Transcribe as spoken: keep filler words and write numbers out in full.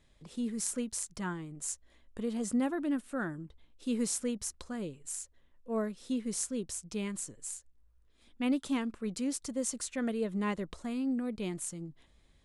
He who sleeps dines, but it has never been affirmed, he who sleeps plays, or he who sleeps dances. Manicamp, reduced to this extremity of neither playing nor dancing,